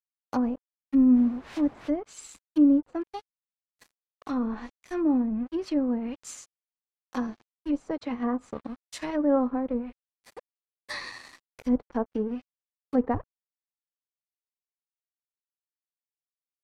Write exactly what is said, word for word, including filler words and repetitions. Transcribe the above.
Oh wait, mm, what's this? You need something? Aw, come on, use your words. Uh, you're such a hassle. Try a little harder. Good puppy. Like that?